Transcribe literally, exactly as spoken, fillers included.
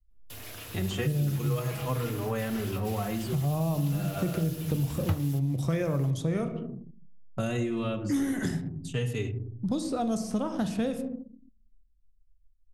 يعني شايف ان كل واحد حر ان هو يعمل اللي هو عايزه. اه آه، فكرة مخ... مخير ولا مسير؟ ايوه بالظبط. شايف ايه؟ بص انا الصراحة شايف